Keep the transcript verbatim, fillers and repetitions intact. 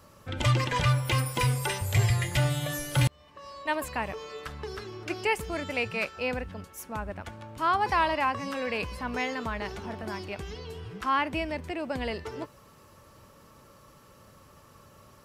നമസ്കാരം. വിക്ടേഴ്സ് പൂരത്തിലേക്ക് ഏവർക്കും സ്വാഗതം. ഭാവതാള രാഗങ്ങളുടെ സമ്മേളനമാണ് ഭരതനാട്യം. ഭാരതീയ നൃത്തരൂപങ്ങളിൽ